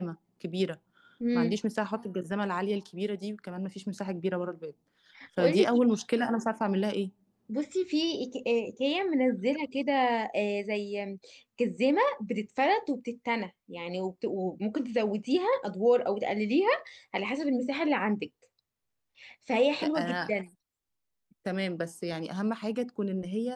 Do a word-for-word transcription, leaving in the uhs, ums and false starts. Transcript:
كبيرة، ما إمم. عنديش مساحة أحُط الجزّامة العالية الكبيرة دي، وكمان ما فيش مساحة كبيرة ورا الباب، باقول فدي لِك أول إيه مشكلة أنا مش عارفة أعمل لها إيه. بُصّي في إك آآ IKEA منزّلة كده آآ زي جزّمة بتتفرد وبتتّنى، يعني وبت وممكن تزوّديها أدوار أو تقلّليها على حسب المساحة اللي عندِك، فهي ت حلوة أنا جدًا. تمام، بس يعني أهم حاجة تكون إن هي